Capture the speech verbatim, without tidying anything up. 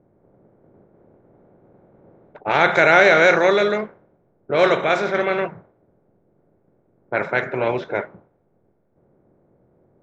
Ah, caray, a ver, rólalo. Luego lo pasas, hermano. Perfecto, lo voy a buscar.